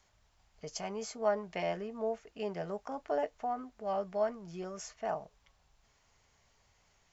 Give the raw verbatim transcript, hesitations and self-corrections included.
the Chinese yuan barely moved in the local platform while bond yields fell